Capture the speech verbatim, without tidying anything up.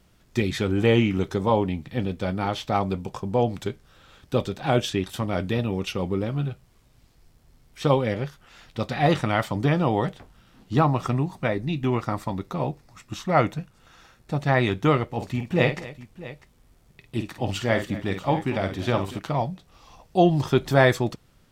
deze lelijke woning en het daarnaaststaande geboomte, dat het uitzicht vanuit Dennenoord zo belemmerde. Zo erg dat de eigenaar van Dennenoord, jammer genoeg bij het niet doorgaan van de koop, moest besluiten dat hij het dorp op die plek, ik omschrijf die plek ook weer uit dezelfde krant, ongetwijfeld